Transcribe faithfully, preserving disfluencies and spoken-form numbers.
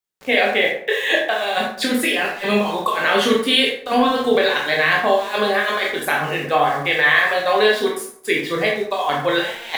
โอเคโอเคเอ่อชุดเสียมึงบอกกูก่อนเอาชุดที่ต้องเลือกกูเป็นหลักเลยนะเพราะว่ามึงห้ามไปปรึกษาคนอื่นก่อนโอเคนะมึงต้องเลือกชุดสี่ชุดให้กูก่อนคนแรก